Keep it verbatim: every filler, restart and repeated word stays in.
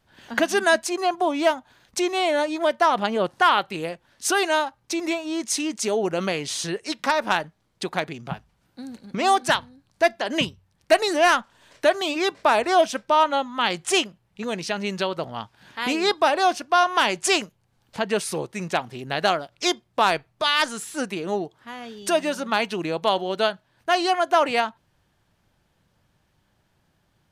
可是呢，今天不一样，今天呢，因为大盘有大跌，所以呢，今天一七九五的美食一开盘就开平盘，没有涨，在等你，等你怎么样？等你一百六十八呢买进，因为你相信周董嘛，你一百六十八买进。它就锁定涨停，来到了一百八十四点五，这就是买主流爆波段。那一样的道理啊，